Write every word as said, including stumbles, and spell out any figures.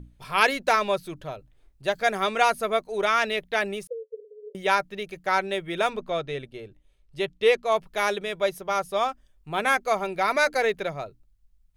भारी तामस उठल जखन हमरा सभक उड़ान एकटा निस्संदेह यात्रीक कारणे विलम्ब कऽ देल गेल जे टेक ऑफ कालमे बैसबासँ मना कऽ हंगामा करैत रहल।